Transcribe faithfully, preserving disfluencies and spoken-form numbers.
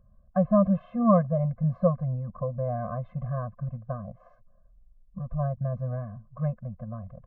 I felt assured that in consulting you, Colbert, I should have good advice, replied Mazarin, greatly delighted.